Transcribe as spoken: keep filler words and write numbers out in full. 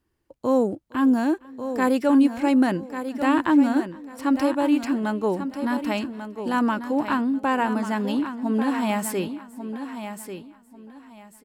औ आङो कारिगावनिफ्रायमोन। दा आङो सामथाइबारि थांनांगौ, नाथाय लामाखौ आं बारा मोजाङै हमनो हायासै।